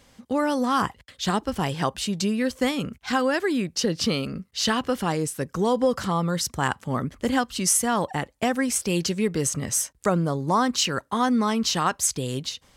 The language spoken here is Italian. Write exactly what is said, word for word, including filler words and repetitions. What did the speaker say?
or a lot. Shopify helps you do your thing, however you cha-ching. Shopify is the global commerce platform that helps you sell at every stage of your business. From the launch your online shop stage,